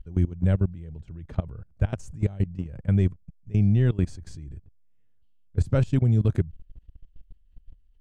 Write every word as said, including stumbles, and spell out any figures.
that we would never be able to recover. That's the idea, and they they nearly succeeded, especially when you look at